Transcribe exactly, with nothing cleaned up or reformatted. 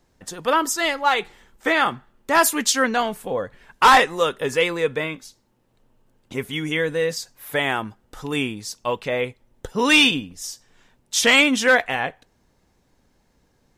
too. But I'm saying, like, fam, that's what you're known for. I look, Azealia Banks, if you hear this, fam, please, okay, please change your act.